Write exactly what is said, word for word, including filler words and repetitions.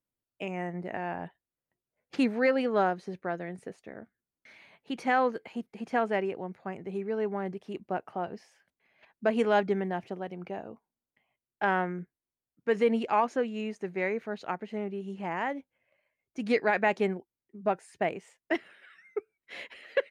and, uh, he really loves his brother and sister. He tells he he tells Eddie at one point that he really wanted to keep Buck close, but he loved him enough to let him go. Um, but then he also used the very first opportunity he had to get right back in Buck's space.